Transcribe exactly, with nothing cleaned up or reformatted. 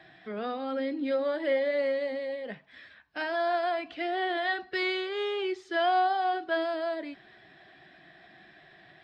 are all in your head. I can't be somebody